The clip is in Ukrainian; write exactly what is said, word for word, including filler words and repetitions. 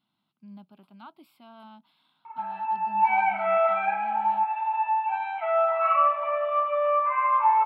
не перетинатися один з одним, але